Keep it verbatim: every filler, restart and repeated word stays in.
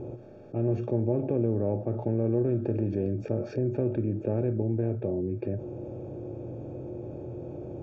Hanno sconvolto l'Europa con la loro intelligenza senza utilizzare bombe atomiche.